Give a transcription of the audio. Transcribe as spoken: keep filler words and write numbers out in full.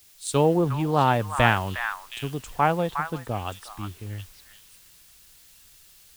so will he lie bound till the twilight of the gods be here.